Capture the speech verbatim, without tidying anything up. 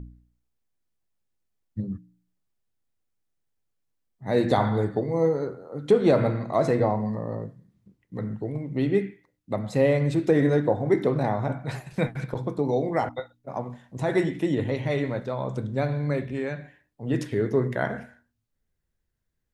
Ừ. Hai vợ chồng thì cũng ờ, trước giờ mình ở Sài Gòn, ờ, mình cũng chỉ biết Đầm Sen, Suối Tiên thôi, còn không biết chỗ nào hết. Cũng tôi cũng không rành đó. ông, ông thấy cái gì cái gì hay hay mà cho tình nhân này kia, ông giới thiệu tôi một cái.